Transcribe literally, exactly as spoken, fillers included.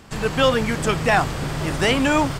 The building you took down. If they knew,